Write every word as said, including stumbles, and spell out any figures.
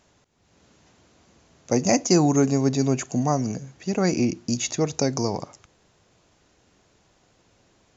поднятие уровня в одиночку манго первая и четвертая глава